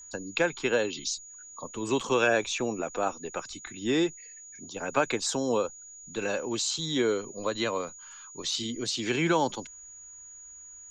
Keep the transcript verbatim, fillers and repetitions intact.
syndicales qui réagissent. Quant aux autres réactions de la part des particuliers, je ne dirais pas qu'elles sont euh, de la, aussi, euh, on va dire, euh, aussi, aussi virulentes.